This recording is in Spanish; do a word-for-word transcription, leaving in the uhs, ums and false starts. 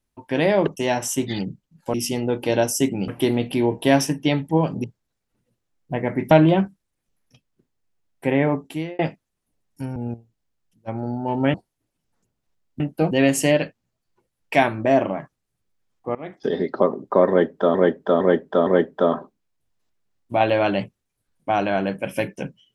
Creo que a Sydney, por diciendo que era Sydney, porque me equivoqué hace tiempo. de La capitalia, creo que, mm, dame un momento, debe ser Canberra, ¿correcto? Sí, cor- correcto, correcto, correcto, correcto. Vale, vale, vale, vale, perfecto.